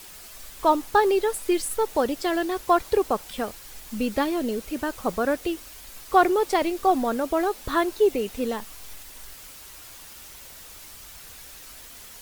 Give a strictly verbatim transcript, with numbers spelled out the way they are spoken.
କମ୍ପାନୀର ଶୀର୍ଷ ପରିଚାଳନା କର୍ତ୍ତୃପକ୍ଷ ବିଦାୟ ନେଉଥିବା ଖବରଟି କର୍ମଚାରୀଙ୍କ ମନୋବଳ ଭାଙ୍ଗି ଦେଇଥିଲା।